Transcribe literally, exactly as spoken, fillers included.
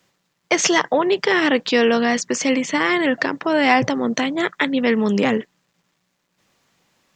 Es la única arqueóloga especializada en el campo de alta montaña a nivel mundial.